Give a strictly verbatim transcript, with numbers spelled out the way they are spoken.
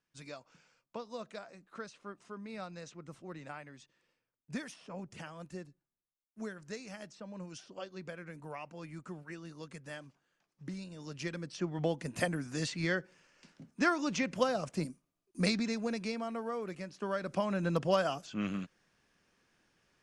ago. But look, uh, Chris, for, for me on this with the 49ers, they're so talented where if they had someone who was slightly better than Garoppolo, you could really look at them being a legitimate Super Bowl contender this year. They're a legit playoff team. Maybe they win a game on the road against the right opponent in the playoffs. Mm-hmm.